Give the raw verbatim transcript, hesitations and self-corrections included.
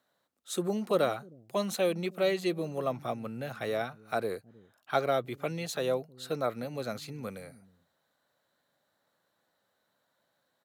सुबुंफोरा पन्चायतनिफ्राय जेबो मुलाम्फा मोननो हाया आरो हाग्रा बिफाननि सायाव सोनारनो मोजांसिन मोनो।